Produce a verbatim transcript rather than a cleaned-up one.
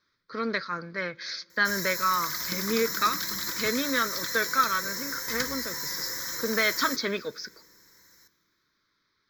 그런 데 가는데 '나는 내가 뱀일까? 뱀이면 어떨까?'라는 생각도 해본 적이 있었어. 근데 참 재미가 없을 거